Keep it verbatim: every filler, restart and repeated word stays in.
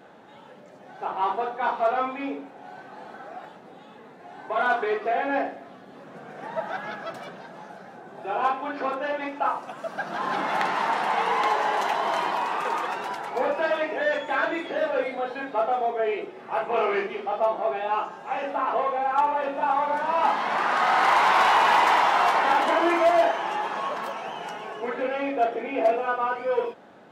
सहाफत का कलम भी बड़ा बेचैन है, जरा कुछ होते लिखता, होते लिखे क्या लिखे वही मस्जिद खत्म हो गई, अकबर अवैसी खत्म हो गया, ऐसा हो गया वैसा हो गया, कुछ नहीं। दसवीं हैदराबाद में